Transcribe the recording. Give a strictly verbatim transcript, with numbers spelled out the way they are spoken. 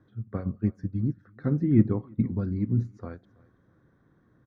Beim Rezidiv kann sie jedoch die Überlebenszeit